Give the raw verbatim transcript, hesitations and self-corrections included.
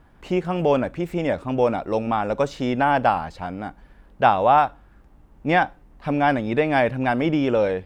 พี่ข้างบนอ่ะพี่ซีเนียร์ข้างบนอ่ะลงมาแล้วก็ชี้หน้าด่าฉันอ่ะด่าว่าเนี่ยทำงานอย่างนี้ได้ไงทำงานไม่ดีเลย